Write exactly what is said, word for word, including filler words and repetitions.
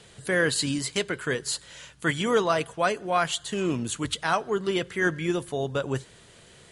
Pharisees, hypocrites, for you are like whitewashed tombs, which outwardly appear beautiful, but with